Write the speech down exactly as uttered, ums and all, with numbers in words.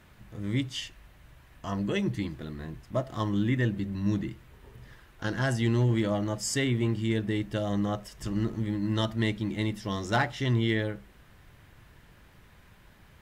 which I'm going to implement, but I'm a little bit moody. And as you know, we are not saving here data, not not making any transaction here.